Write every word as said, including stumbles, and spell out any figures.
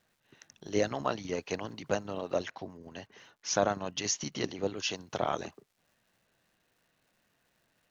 Le anomalie che non dipendono dal comune saranno gestiti a livello centrale.